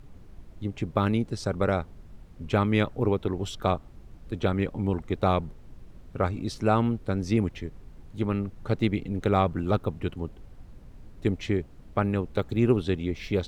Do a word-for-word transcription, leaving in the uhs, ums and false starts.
یِم چھِ بانی تہٕ سربراہ جامعہ عروۃ الوثقی تہٕ جامعہ ام الکتاب راہ اسلام تنظیمہٕ چھِ یِمن خطیب انقلاب لقب دِیُتمُت تِم چھِ پننٮ۪و تقریرو ذریعہٕ شیعہ